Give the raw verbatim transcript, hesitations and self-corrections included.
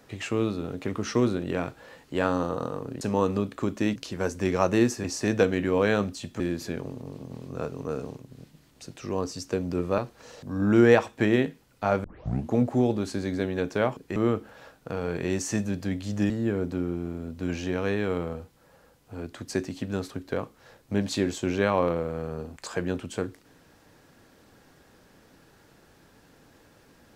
quelque chose, quelque chose, il y a, il y a un, forcément un autre côté qui va se dégrader, c'est essayer d'améliorer un petit peu. C'est, on a, on a, c'est toujours un système de va. Le R P avec le concours de ses examinateurs et, euh, et essayer de, de guider, de, de gérer euh, euh, toute cette équipe d'instructeurs, même si elle se gère euh, très bien toute seule.